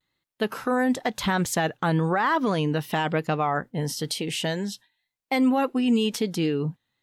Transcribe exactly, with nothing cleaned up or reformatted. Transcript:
the current attempts at unraveling the fabric of our institutions, and what we need to do